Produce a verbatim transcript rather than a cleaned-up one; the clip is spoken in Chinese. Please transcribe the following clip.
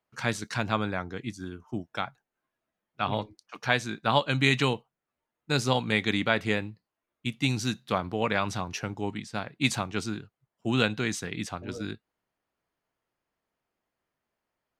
开始看他们两个一直互干，然后就开始，然后 N B A 就那时候每个礼拜天一定是转播两场全国比赛，一场就是湖人对谁，一场就是